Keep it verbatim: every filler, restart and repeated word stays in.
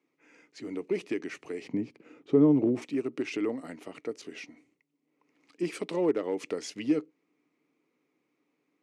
Sie unterbricht ihr Gespräch nicht, sondern ruft ihre Bestellung einfach dazwischen. Ich vertraue darauf, dass wir